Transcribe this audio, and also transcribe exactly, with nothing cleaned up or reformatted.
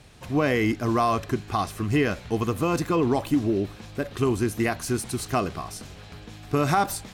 way a route could pass from here over the vertical rocky wall that closes the access to Scarlet Pass. Perhaps